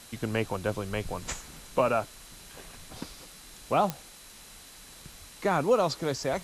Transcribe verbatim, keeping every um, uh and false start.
you can make one, definitely make one. But, uh, well, God, what else could I say? I